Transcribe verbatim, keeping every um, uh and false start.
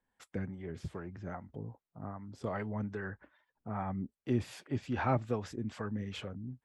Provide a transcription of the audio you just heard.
ten years, for example. Um, so I wonder um, if if you have those information,